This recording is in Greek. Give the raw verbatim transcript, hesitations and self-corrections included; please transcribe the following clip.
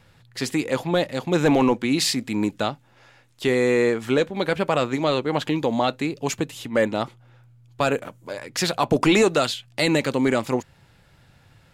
Ξέρεις τι, έχουμε, έχουμε δαιμονοποιήσει την ήττα και βλέπουμε κάποια παραδείγματα τα οποία μας κλείνουν το μάτι ως πετυχημένα, παρε... ξέρεις, αποκλείοντας ένα εκατομμύριο ανθρώπους.